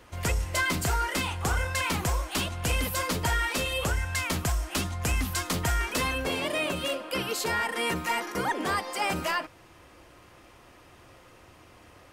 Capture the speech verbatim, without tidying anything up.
इशारे पे तू नाचेगा।